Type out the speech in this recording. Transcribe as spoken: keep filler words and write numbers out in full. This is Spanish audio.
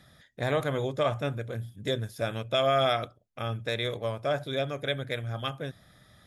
Es algo que me gusta bastante, pues, ¿entiendes? O sea, no estaba anterior, cuando estaba estudiando, créeme que jamás pensé